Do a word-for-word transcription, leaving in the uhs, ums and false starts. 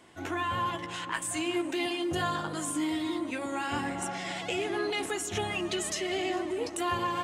Pride, I see a billion dollars in your eyes. Even if we're strangers till we die.